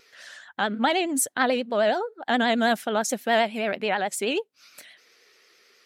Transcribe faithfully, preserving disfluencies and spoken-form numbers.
Um, my name's Ali Boyle, and I'm a philosopher here at the L S E.